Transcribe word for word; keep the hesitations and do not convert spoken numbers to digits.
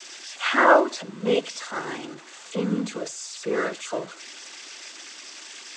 how to make time into a spiritual